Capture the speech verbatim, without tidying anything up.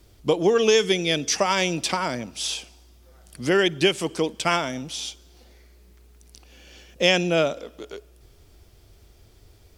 But we're living in trying times, very difficult times. And uh,